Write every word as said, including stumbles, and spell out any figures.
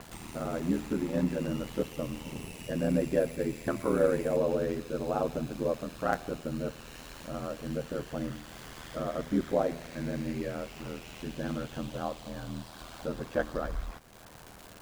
uh, used to the engine and the system, and then they get a temporary L O A that allows them to go up and practice in this uh, in this airplane uh, a few flights, and then the, uh, the examiner comes out and does a check ride.